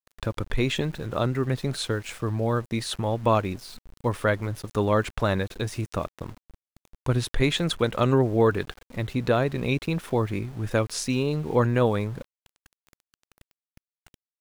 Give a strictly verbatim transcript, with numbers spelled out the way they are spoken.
up a patient and unremitting search for more of these small bodies, or fragments of the large planet as he thought them. But his patience went unrewarded, and he died in eighteen forty without seeing or knowing